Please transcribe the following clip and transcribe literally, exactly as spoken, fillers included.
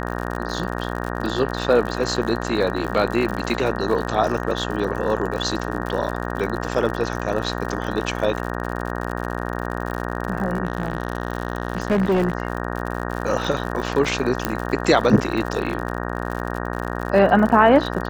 بالظبط بالظبط فعلا بتحس ان انت يعني بعدين بتيجي عند نقطة عقلك نفسه بينهار ونفسيتك بتقع، لان انت فعلا بتضحك على نفسك، انت محلتش حاجة. ده حقيقي فعلا. sad reality. unfortunately انت عملتي ايه طيب؟ آه، انا تعايشت